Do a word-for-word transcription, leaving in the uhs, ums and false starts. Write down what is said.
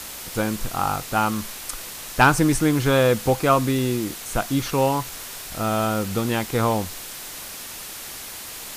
A tam, tam si myslím, že pokiaľ by sa išlo uh, do nejakého